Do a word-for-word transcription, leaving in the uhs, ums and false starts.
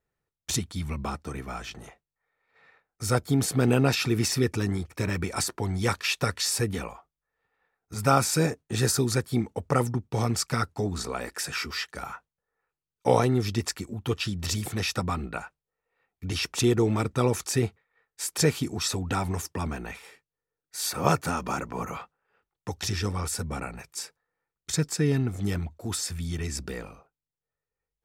přikývl Báthory vážně. Zatím jsme nenašli vysvětlení, které by aspoň jakž takž sedělo. Zdá se, že jsou zatím opravdu pohanská kouzla, jak se šušká. Oheň vždycky útočí dřív než ta banda. Když přijedou martelovci, střechy už jsou dávno v plamenech. Svatá Barboro, pokřižoval se baranec. Přece jen v něm kus víry zbyl.